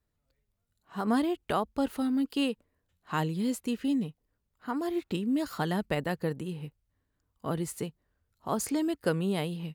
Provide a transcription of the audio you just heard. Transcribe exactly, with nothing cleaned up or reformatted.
ہمارے top performer کے حالیہ استعفے نے ہماری ٹیم میں خلا پیدا کر دی ہے اور اس سے حوصلے میں کمی آئی ہے۔